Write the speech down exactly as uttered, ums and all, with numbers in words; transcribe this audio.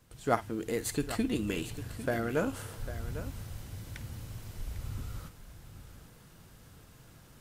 Rapping, it's cocooning me. Fair enough. Fair enough.